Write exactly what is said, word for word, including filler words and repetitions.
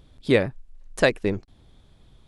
Here, take them.